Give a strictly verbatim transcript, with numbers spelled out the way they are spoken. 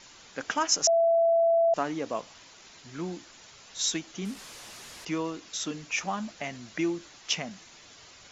The class study about Lu Suitin, Teo Soon Chuan, and Bill Chen.